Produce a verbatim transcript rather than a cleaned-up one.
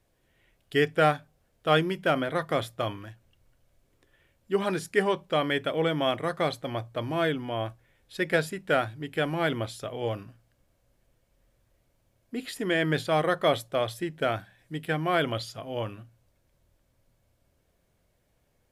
Ketä tai mitä me rakastamme? Johannes kehottaa meitä olemaan rakastamatta maailmaa sekä sitä, mikä maailmassa on. Miksi me emme saa rakastaa sitä, mikä maailmassa on?